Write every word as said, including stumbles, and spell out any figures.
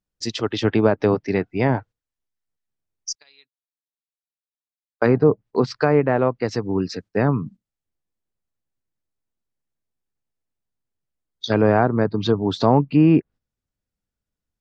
ऐसी छोटी छोटी बातें होती रहती हैं। उसका ये भाई तो उसका ये डायलॉग कैसे भूल सकते हैं हम। चलो यार मैं तुमसे पूछता हूँ कि